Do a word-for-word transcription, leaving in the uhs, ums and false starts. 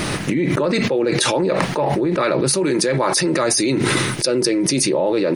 與嗰啲暴力闖入國會大樓嘅騷亂者劃清界線，真正支持我嘅人